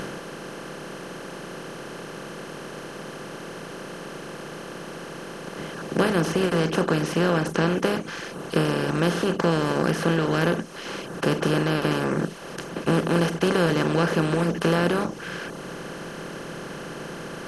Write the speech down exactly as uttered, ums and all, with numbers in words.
Bueno, sí, de hecho coincido bastante. Eh, México es un lugar que tiene un, un estilo de lenguaje muy claro,